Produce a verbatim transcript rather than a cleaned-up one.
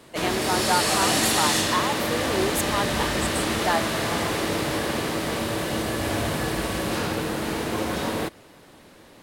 The Amazon.com slash ad free news podcasts. That